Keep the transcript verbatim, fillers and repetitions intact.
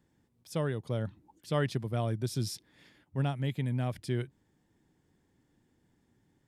Sorry, Eau Claire. Sorry, Chippewa Valley. This is, we're not making enough to